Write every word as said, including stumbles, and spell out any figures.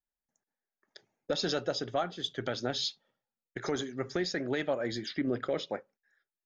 This is a disadvantage to business because replacing labour is extremely costly.